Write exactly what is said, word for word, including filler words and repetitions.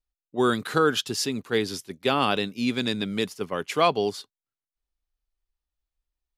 we're encouraged to sing praises to God, and even in the midst of our troubles,